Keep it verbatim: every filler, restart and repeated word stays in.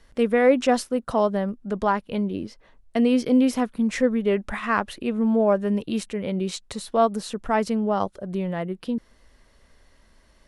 They very justly call them the Black Indies, and these Indies have contributed perhaps even more than the Eastern Indies to swell the surprising wealth of the United Kingdom.